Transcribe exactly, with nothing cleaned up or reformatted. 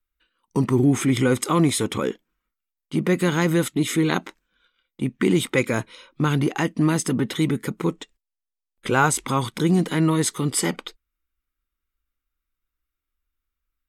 Und beruflich läuft's auch nicht so toll. Die Bäckerei wirft nicht viel ab. Die Billigbäcker machen die alten Meisterbetriebe kaputt. Klaas braucht dringend ein neues Konzept.